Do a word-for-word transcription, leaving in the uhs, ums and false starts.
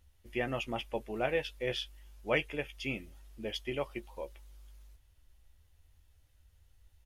pianos más populares es Wyclef Jean, de estilo hip hop.